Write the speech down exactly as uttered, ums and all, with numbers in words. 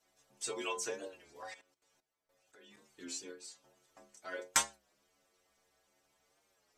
So we don't say that anymore. Are you, you're serious? Alright.